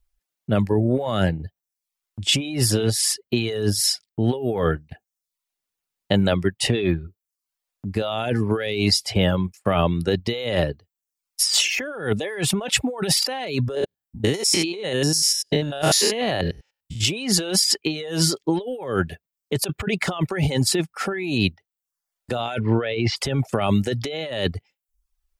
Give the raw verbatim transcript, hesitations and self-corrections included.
Number one, Jesus is Lord. And number two, God raised him from the dead. Sure, there is much more to say, but this is enough said. Jesus is Lord. It's a pretty comprehensive creed. God raised him from the dead.